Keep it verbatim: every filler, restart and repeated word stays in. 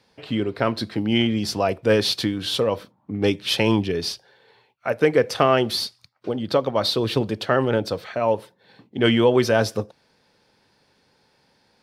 you to come to communities like this to sort of make changes. I think at times when you talk about social determinants of health, you know, you always ask the